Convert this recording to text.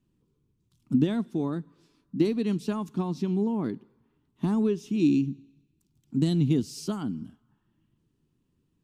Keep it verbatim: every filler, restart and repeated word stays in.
Therefore, David himself calls him Lord. How is he then his son?